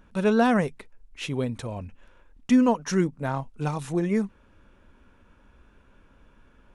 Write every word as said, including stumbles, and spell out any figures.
"But Alaric," she went on, "do not droop now, love, will you?"